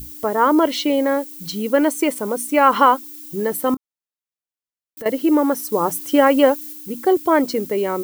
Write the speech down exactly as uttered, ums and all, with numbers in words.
परामर्शेन जीवनस्य समस्याः न सम तर्हि मम स्वास्थ्याय विकल्पान् चिन्तयामि।